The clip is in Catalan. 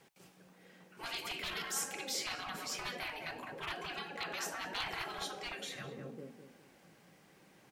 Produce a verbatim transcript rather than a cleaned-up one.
Modificar la inscripció d'una oficina tècnica corporativa amb cabeza de pedra de la subdirecció.